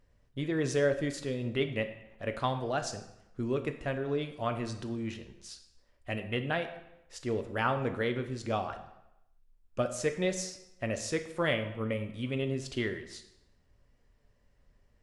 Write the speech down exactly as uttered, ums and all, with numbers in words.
Neither is Zarathustra indignant at a convalescent who looketh tenderly on his delusions, and at midnight stealeth round the grave of his God. But sickness and a sick frame remain even in his tears.